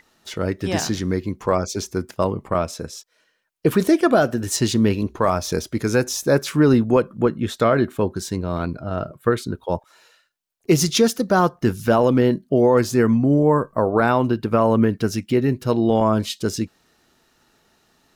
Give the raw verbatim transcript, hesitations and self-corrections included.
That's right. The yeah. decision-making process, the development process. If we think about the decision-making process, because that's that's really what, what you started focusing on uh, first, Nicole, is it just about development, or is there more around the development? Does it get into launch? Does it